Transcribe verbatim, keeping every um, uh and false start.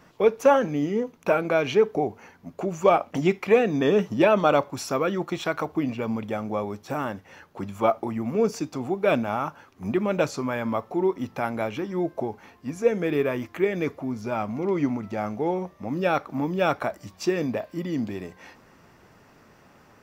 Otani tangaje ko kuva Ukraine yamara kusaba yuko ishaka kwinjira mu muryango wa OTAN, kuva uyu munsi tuvugana ndimo ndasoma aya makuru itangaje yuko izemerera Ukraine kuza muri uyu muryango mu myaka mu myaka icyenda iri imbere.